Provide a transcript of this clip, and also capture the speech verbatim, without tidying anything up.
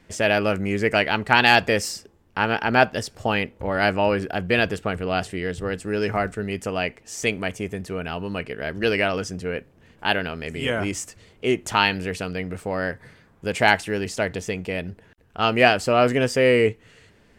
said I love music. Like I'm kind of at this, I'm I'm at this point, or I've always I've been at this point for the last few years, where it's really hard for me to like sink my teeth into an album. Like it, I really got to listen to it. I don't know, maybe yeah. at least eight times or something before the tracks really start to sink in. Um, yeah. So I was gonna say,